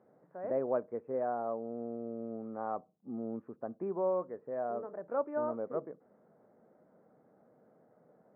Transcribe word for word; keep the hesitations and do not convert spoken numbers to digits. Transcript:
Eso es. Da igual que sea una, un sustantivo, que sea un nombre propio. Un nombre propio. Sí.